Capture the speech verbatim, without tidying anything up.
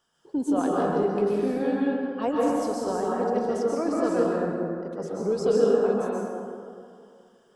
Sein, ein Gefühl, eins zu sein mit etwas Größerem, etwas Größerem als